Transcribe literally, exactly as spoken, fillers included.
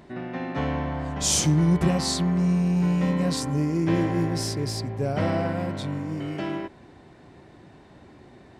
supre as minhas necessidades.